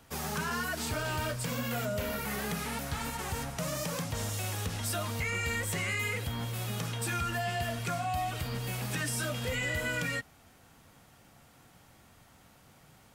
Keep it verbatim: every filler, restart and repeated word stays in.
I tried to love you, so easy to let go, disappear.